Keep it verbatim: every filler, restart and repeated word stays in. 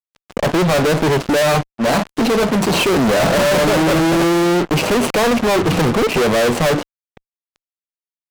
Auf jeden Fall, wer ist jetzt mehr nervig oder findest du es schön, ja? Ähm, ich finde es gar nicht mal, ich finde es gut hier, weil es halt